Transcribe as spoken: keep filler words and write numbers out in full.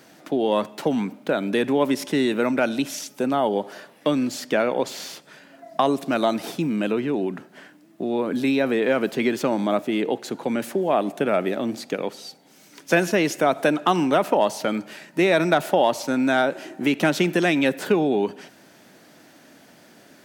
på tomten. Det är då vi skriver de där listorna och önskar oss allt mellan himmel och jord. Och lever i övertygelse om att vi också kommer få allt det där vi önskar oss. Sen sägs det att den andra fasen, det är den där fasen när vi kanske inte längre tror